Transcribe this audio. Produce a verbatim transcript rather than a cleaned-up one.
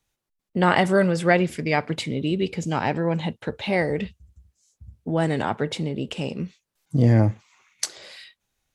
not everyone was ready for the opportunity because not everyone had prepared when an opportunity came. Yeah.